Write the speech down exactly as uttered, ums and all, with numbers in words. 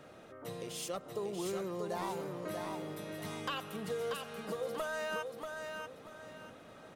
They shut the world out. I can just close my eyes.